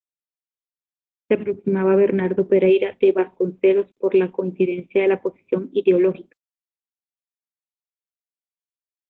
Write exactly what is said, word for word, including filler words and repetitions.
Se aproximaba a Bernardo Pereira de Vasconcelos por la coincidencia de la posición ideológica.